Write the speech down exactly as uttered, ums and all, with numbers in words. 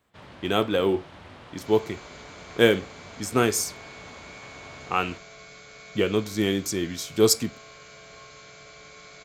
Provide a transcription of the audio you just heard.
You now be like, oh, it's working. Um, it's nice. And you're not doing anything. You should just keep